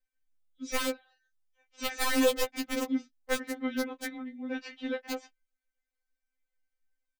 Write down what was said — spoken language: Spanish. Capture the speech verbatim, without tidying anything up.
Porque pues yo no tengo ninguna chiquilla en casa.